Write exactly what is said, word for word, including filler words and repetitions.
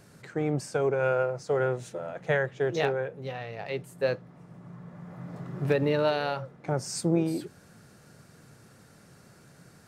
cream soda sort of uh, character to yeah. it. Yeah, yeah, it's that vanilla, kind of sweet.